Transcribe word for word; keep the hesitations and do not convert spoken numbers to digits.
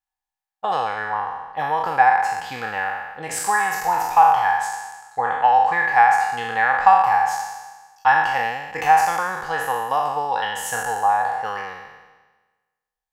Hello everyone, and welcome back to Humanera, an Experience Points podcast. We're an all-queer cast Numenera podcast. I'm Kenny, the cast member who plays the lovable and simple lad Hilliard.